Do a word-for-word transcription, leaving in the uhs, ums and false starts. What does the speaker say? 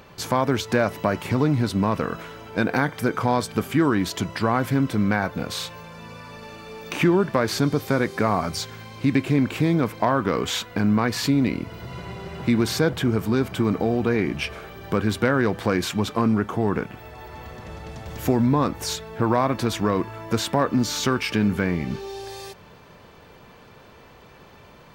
his father's death by killing his mother, an act that caused the Furies to drive him to madness. Cured by sympathetic gods, he became king of Argos and Mycenae. He was said to have lived to an old age, but his burial place was unrecorded. For months, Herodotus wrote, the Spartans searched in vain.